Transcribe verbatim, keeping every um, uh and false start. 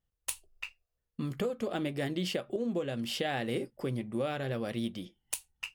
Mtoto amegandisha umbo la mshale kwenye duara la waridi.